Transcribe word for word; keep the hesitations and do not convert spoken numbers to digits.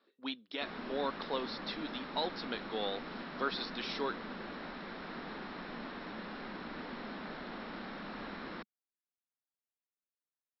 we'd get more close to the ultimate goal versus the short.